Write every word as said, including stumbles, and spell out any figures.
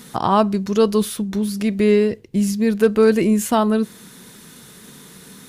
Abi burada su buz gibi. İzmir'de böyle insanların